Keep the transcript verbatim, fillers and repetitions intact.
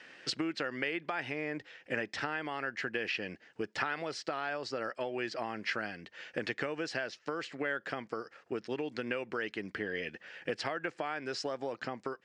These boots are made by hand in a time-honored tradition with timeless styles that are always on trend. And Tecovas has first wear comfort with little to no break-in period. It's hard to find this level of comfort